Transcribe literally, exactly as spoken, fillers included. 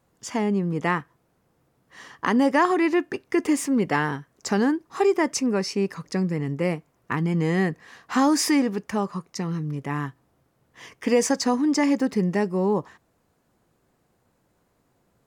사연입니다. 아내가 허리를 삐끗했습니다. 저는 허리 다친 것이 걱정되는데 아내는 하우스 일부터 걱정합니다. 그래서 저 혼자 해도 된다고